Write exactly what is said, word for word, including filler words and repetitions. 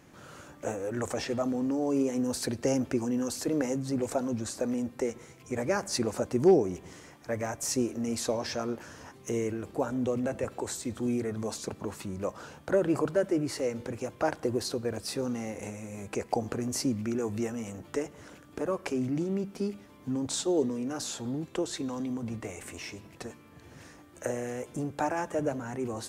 Eh, lo facevamo noi ai nostri tempi con i nostri mezzi, lo fanno giustamente i ragazzi, lo fate voi, ragazzi nei social, eh, quando andate a costituire il vostro profilo. Però ricordatevi sempre che, a parte questa operazione eh, che è comprensibile ovviamente, però che i limiti non sono in assoluto sinonimo di deficit. Eh, imparate ad amare i,